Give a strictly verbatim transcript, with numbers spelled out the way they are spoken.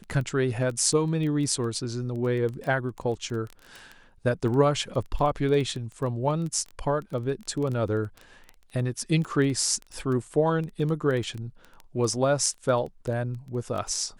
country had so many resources in the way of agriculture that the rush of population from one part of it to another and its increase through foreign immigration was less felt than with us.